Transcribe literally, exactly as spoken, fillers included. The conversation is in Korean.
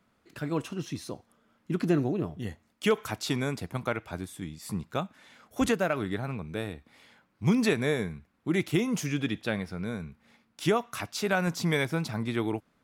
가격을 쳐줄 수 있어. 이렇게 되는 거군요. 예. 기업 가치는 재평가를 받을 수 있으니까 호재다라고 얘기를 하는 건데 문제는 우리 개인 주주들 입장에서는 기업 가치라는 측면에서는 장기적으로